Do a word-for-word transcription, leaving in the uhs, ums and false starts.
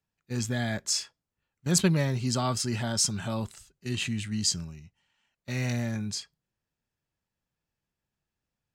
is that Vince McMahon, he's obviously had some health issues recently. And